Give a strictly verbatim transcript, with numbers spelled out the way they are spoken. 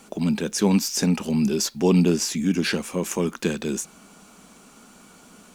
Dokumentationszentrum des Bundes jüdischer Verfolgter des